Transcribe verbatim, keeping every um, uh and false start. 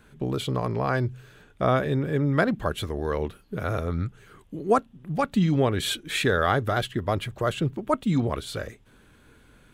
People listen online uh, in, in many parts of the world. Um, what, what do you want to sh- share? I've asked you a bunch of questions, but what do you want to say?